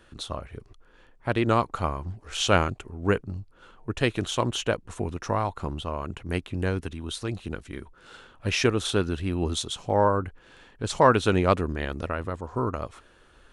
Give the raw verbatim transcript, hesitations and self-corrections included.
inside him. Had he not come, or sent, or written, or taken some step before the trial comes on to make you know that he was thinking of you, I should have said that he was as hard, as hard as any other man that I've ever heard of.